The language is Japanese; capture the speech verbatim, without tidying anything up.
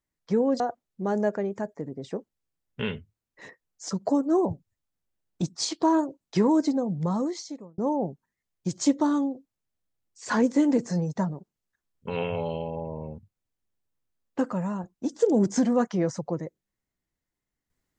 行者真ん中に立ってるでしょ？うん。そこの一番、行事の真後ろの一番最前列にいたの。おー。だから、いつも映るわけよ、そこで。